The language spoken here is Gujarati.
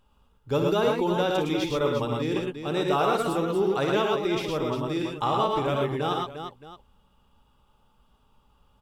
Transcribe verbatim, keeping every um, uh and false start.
ગંગાઈકોંડાચોલીશ્વરમ મંદિર અને દારાસુરમનું ઐરાવતેશ્વર મંદિર આવા પિરામિડના